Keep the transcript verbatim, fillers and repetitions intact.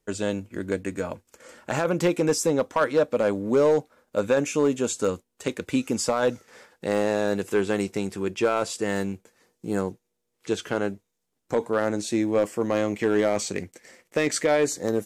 in, you're good to go. I haven't taken this thing apart yet, but I will eventually, just to take a peek inside, and if there's anything to adjust, and you know, just kind of poke around and see uh, for my own curiosity. Thanks, guys, and if